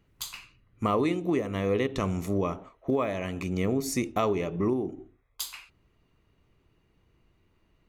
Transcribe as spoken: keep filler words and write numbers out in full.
Mawingu yanayoleta mvua huwa ya rangi nyeusi au ya bluu?